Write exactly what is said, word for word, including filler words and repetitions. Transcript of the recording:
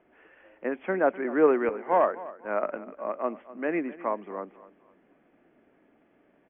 And it turned out to be really, really hard. Uh, and uh, on many of these problems are on